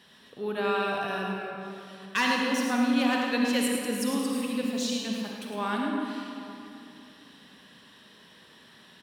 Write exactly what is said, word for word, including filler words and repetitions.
Oder ähm, eine große Familie hat oder nicht. Es gibt ja so, so viele verschiedene Faktoren.